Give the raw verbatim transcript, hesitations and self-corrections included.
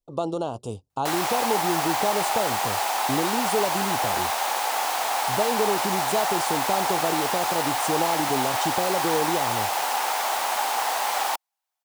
abbandonate all'interno di un vulcano spento nell'isola di Lipari. Vengono utilizzate soltanto varietà tradizionali dell'arcipelago eoliano.